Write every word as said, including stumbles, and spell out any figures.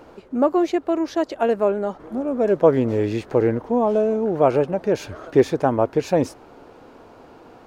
Mogą się poruszać, ale wolno. No rowery powinny jeździć po rynku, ale uważać na pieszych. Pieszy tam ma pierwszeństwo.